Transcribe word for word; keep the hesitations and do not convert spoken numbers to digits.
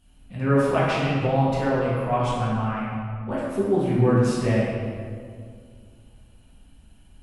And the reflection involuntarily crossed my mind, what fools we were to stay.